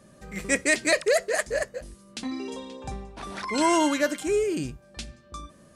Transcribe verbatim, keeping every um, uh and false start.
Ooh, we got the key.